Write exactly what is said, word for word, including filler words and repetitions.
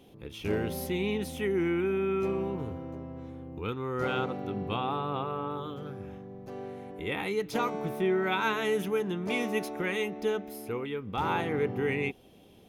It sure seems true when we're out at the bar. Yeah, you talk with your eyes when the music's cranked up, so you buy her a drink.